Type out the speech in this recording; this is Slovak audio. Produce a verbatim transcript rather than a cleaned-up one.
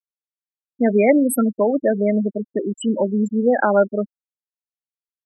Ja viem, že som coach, ja viem, že proste učím o výžive, ale proste